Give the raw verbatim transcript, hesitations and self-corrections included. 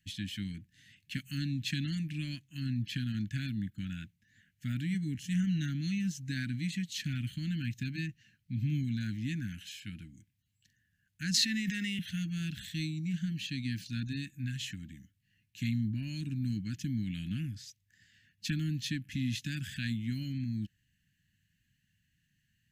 شد که آنچنان را آنچنانتر می کند و روی بطری هم نمایی از درویش چرخان مکتب مولویه نقش شده بود. از شنیدن این خبر خیلی هم شگفت زده نشدیم که این بار نوبت مولانا است. چنانچه پیشتر خیام و